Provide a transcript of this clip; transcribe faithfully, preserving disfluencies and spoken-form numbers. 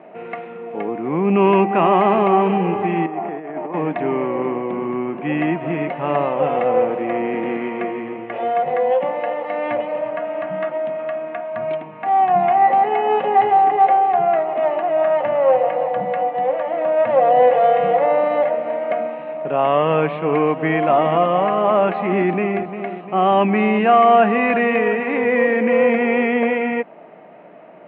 অরুণ কান্তিকে যোগী ভিখারি রাস বিলাসিনী আমি আহিরে